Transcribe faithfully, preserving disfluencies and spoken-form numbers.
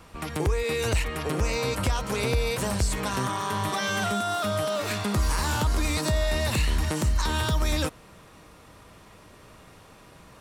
We'll wake up with a smile. Whoa, I'll be there. I will.